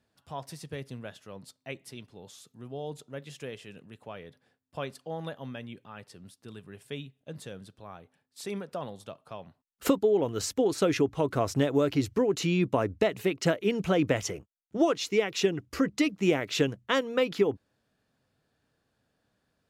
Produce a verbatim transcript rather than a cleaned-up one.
Participating restaurants, eighteen plus, rewards registration required. Points only on menu items, delivery fee and terms apply. See mcdonalds dot com. Football on the Sports Social Podcast Network is brought to you by BetVictor in-play betting. Watch the action, predict the action and make your